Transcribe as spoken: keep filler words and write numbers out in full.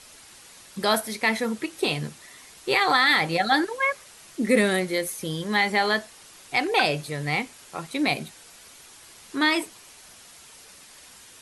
Gosto de cachorro pequeno. E a Lari, ela não é grande assim, mas ela é médio, né? Porte médio. Mas